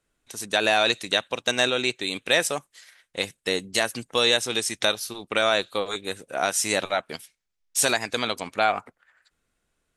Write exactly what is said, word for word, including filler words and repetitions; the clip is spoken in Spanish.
Entonces ya le daba listo y ya por tenerlo listo y impreso, este, ya podía solicitar su prueba de COVID así de rápido. Entonces la gente me lo compraba.